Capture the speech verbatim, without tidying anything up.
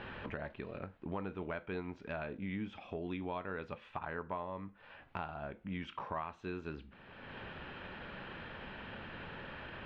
Dracula. One of the weapons, uh, you use holy water as a firebomb, uh, use crosses as